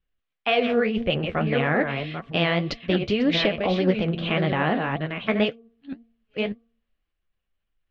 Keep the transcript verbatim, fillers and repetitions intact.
everything from there, and they do ship only within Canada, and they